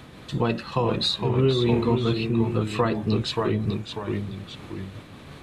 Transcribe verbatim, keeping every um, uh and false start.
The white horse, rearing over him a frightening scream.